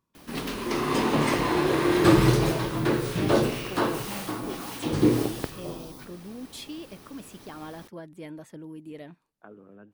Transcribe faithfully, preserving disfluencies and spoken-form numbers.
Che produci e come si chiama la tua azienda, se lo vuoi dire? Allora,